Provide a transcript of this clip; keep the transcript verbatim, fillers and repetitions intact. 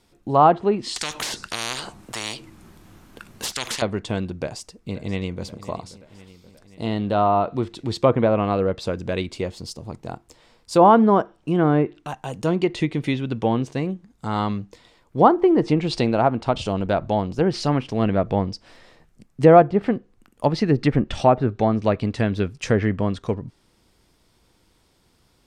Largely, stocks are the stocks have returned the best in, in any investment class, and uh, we've we've spoken about that on other episodes about E T Fs and stuff like that. So I'm not, you know, I, I don't get too confused with the bonds thing. Um, one thing that's interesting that I haven't touched on about bonds, there is so much to learn about bonds. There are different, obviously, there's different types of bonds, like in terms of treasury bonds, corporate